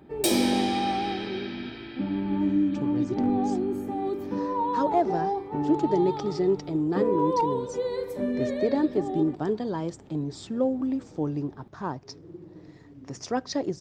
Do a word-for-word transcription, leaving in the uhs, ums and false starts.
to residents. However, due to the negligent and non-maintenance, the stadium has been vandalized and is slowly falling apart. The structure is